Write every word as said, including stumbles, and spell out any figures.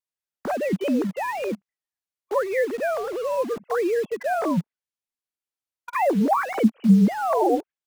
Four years ago, a little over four years ago, I wanted to know